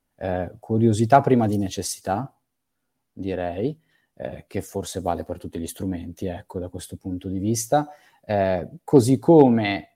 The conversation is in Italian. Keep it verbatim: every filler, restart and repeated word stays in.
eh, curiosità prima di necessità, direi, eh, che forse vale per tutti gli strumenti, ecco, da questo punto di vista, eh, così come